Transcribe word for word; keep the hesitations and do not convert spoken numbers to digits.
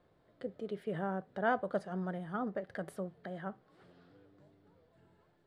كديري فيها التراب وكتعمريها ومن بعد كتزوقيها.